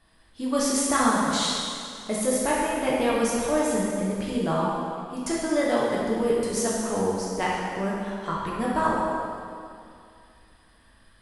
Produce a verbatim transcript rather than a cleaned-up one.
He was astonished, and suspecting that there was poison in the pilaw, he took a little and threw it to some crows that were hopping about.